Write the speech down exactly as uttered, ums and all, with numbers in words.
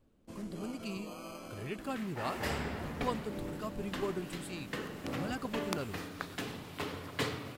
కొంతమందికి credit card మీద డబ్బు అంత త్వరగా పెరిగిపోవడం చూసి నమ్మలేకపోతున్నాను.